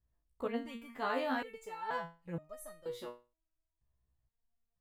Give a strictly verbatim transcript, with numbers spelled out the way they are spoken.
குழந்தைக்கு காயம் ஆயிடுச்சா? ரொம்ப சந்தோஷம்.